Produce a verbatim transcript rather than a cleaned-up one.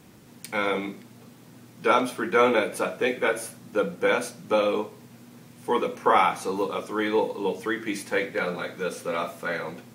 Um, Dubs for Donuts, I think that's the best bow for the price. A, little, a three little, little three-piece takedown like this that I found.